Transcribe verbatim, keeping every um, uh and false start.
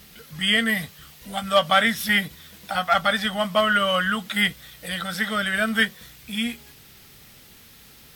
viene cuando aparece a, aparece Juan Pablo Luque en el Consejo Deliberante y